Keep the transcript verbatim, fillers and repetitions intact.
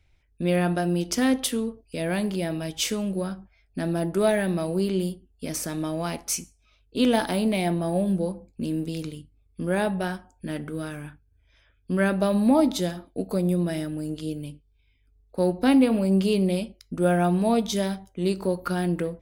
miraba mitatu ya rangi ya machungwa na maduara mawili ya samawati, ila aina ya maumbo ni mbili, mraba na duara. Mraba mmoja uko nyuma ya mwingine. Kwa upande mwingine, duara moja liko kando